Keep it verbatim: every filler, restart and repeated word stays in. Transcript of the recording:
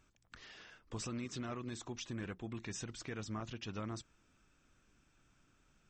Poslanici Narodne skupštine Republike Srpske razmatrat će danas